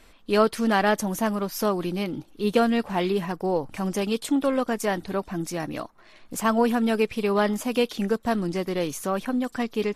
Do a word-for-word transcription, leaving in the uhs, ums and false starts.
이어 두 나라 정상으로서 우리는 이견을 관리하고 경쟁이 충돌로 가지 않도록 방지하며 상호 협력에 필요한 세계 긴급한 문제들에 있어 협력할 길을